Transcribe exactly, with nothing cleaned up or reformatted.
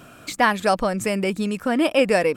در ژاپن زندگی میکنه اداره